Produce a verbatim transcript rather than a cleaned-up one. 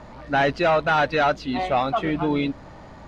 来叫大家起床去录音。